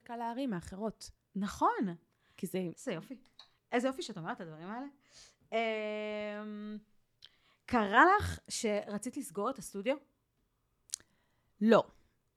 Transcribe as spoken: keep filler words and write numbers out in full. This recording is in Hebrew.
קל להרים מאחרות. נכון. כי זה... איזה יופי. איזה יופי שאת אומרת את הדברים האלה. קרה לך שרצית לסגור את הסטודיו? לא.